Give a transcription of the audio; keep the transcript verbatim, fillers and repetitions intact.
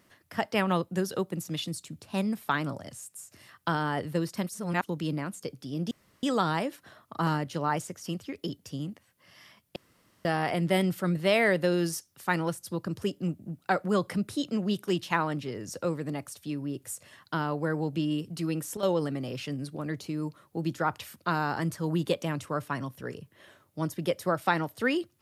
cut down all those open submissions to ten finalists. Uh, those ten finalists will be announced at D and D Live, uh, July sixteenth through eighteenth. Uh, and then from there, those finalists will complete in, uh, will compete in weekly challenges over the next few weeks, uh, where we'll be doing slow eliminations. One or two will be dropped uh, until we get down to our final three. Once we get to our final three,